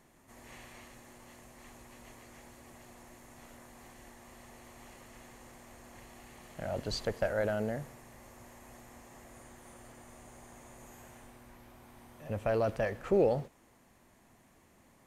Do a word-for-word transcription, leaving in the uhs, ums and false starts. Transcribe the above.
There, I'll just stick that right on there. And if I let that cool,